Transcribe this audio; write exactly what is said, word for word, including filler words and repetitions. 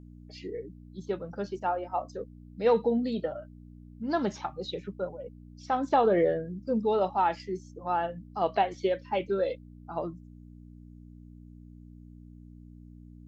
是一些文科学校也好，就没有公立的那么强的学术氛围。商校的人更多的话是喜欢呃办一些派对，然后